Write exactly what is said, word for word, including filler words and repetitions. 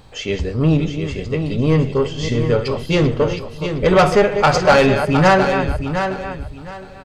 si es de mil, si es de quinientos, si es de ochocientos, él va a hacer hasta el final